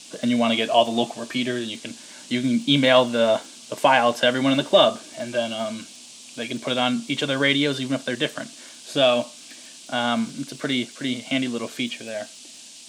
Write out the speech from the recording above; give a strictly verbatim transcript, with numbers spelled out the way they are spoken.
and you want to get all the local repeaters, and you can you can email the, the file to everyone in the club, and then um, they can put it on each of their radios, even if they're different. So um, it's a pretty pretty handy little feature there.